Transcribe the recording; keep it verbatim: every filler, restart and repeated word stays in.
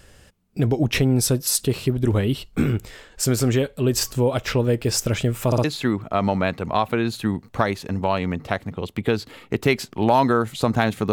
nebo učení se z těch chyb druhých. Si myslím, že lidstvo a člověk je strašně fast. It is through uh, momentum. Often it is through price and volume and technicals because it takes longer sometimes for the